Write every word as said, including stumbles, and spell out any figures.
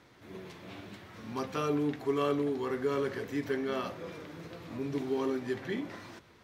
మతాలు కులాలు వర్గాలకు అతీతంగా ముందుకు పోవాలని చెప్పి